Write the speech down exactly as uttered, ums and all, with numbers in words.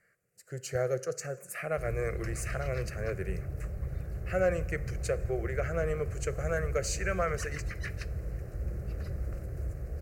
그 죄악을 쫓아 살아가는 우리 사랑하는 자녀들이 하나님께 붙잡고, 우리가 하나님을 붙잡고 하나님과 씨름하면서 이